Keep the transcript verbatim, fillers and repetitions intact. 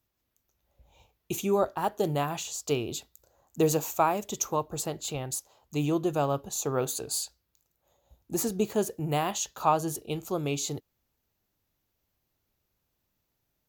If you are at the NASH stage, there's a five to twelve percent chance that you'll develop cirrhosis. This is because NASH causes inflammation